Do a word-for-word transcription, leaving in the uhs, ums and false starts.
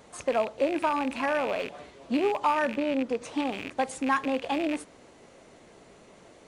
hospital involuntarily, you are being detained. Let's not make any mistakes.